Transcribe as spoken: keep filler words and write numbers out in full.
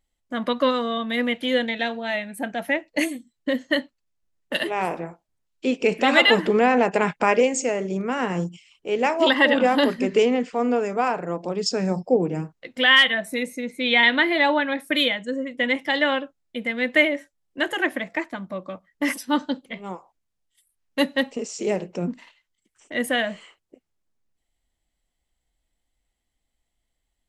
Tampoco me he metido en el agua en Santa Fe. Claro. Y que estás Primero, acostumbrada a la transparencia del Limay. El agua claro, oscura porque tiene el fondo de barro, por eso es oscura. claro, sí, sí, sí. Y además el agua no es fría, entonces si tenés calor y te metes, no te refrescas tampoco. Es como que- No, es cierto. Esa,